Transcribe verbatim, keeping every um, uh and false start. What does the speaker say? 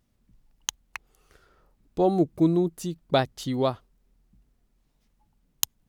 Pomukunu ti kpaciwa.